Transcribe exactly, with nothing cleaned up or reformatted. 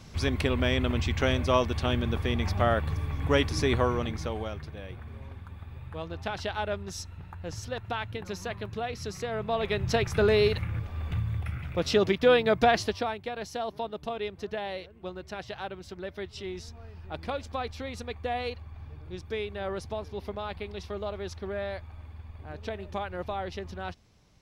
She's in Kilmainham and she trains all the time in the Phoenix Park. Great to see her running so well today. Well, Natasha Adams has slipped back into second place, so Sarah Mulligan takes the lead. But she'll be doing her best to try and get herself on the podium today. Will Natasha Adams from Lifford. She's uh, coached by Teresa McDade, who's been uh, responsible for Mark English for a lot of his career. Uh, training partner of Irish International.